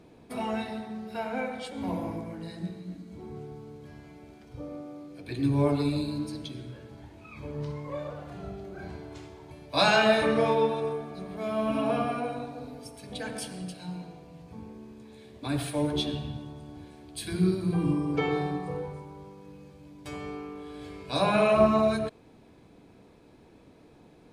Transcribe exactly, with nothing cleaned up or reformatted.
Fine March morning up in New Orleans in June, I rode across to Jacksontown, my fortune to win. Ah,